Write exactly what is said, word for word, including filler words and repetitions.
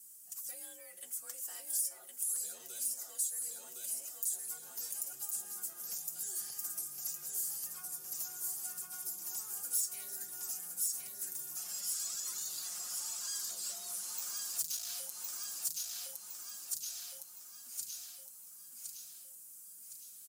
three hundred forty-five percent and forty-five percent closer to one K, closer to one K. I'm scared. I'm scared. Oh God.